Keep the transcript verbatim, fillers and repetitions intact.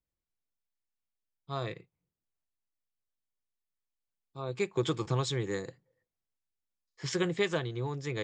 はい。はい、結構ちょっと楽しみで。さすがにフェザーに日本人が